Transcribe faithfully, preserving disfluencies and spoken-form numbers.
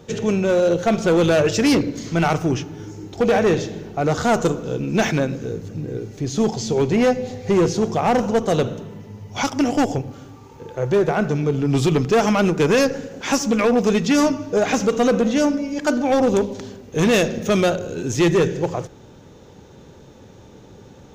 تكون خمسة ولا عشرين ما نعرفوش. تقول لي علاش؟ على خاطر نحن في سوق السعودية هي سوق عرض وطلب وحق من حقوقهم. عباد عندهم النزول نتاعهم عندهم كذا حسب العروض اللي تجيهم حسب الطلب اللي تجيهم يقدموا عروضهم. هنا فما زيادات وقعت